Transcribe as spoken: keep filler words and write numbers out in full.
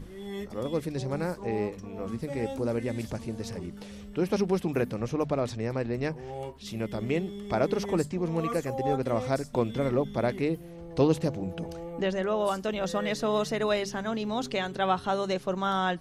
A lo largo del fin de semana eh, nos dicen que puede haber ya mil pacientes allí. Todo esto ha supuesto un reto, no solo para la sanidad madrileña, sino también para otros colectivos, Mónica, que han tenido que trabajar contrarreloj para que todo esté a punto. Desde luego, Antonio, son esos héroes anónimos que han trabajado de forma